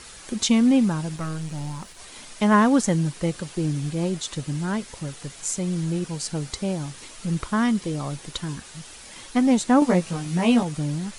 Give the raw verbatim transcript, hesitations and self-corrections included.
The chimney might have burned out, and I was in the thick of being engaged to the night clerk at the Singing Needles Hotel in Pineville at the time, and there's no regular mail there.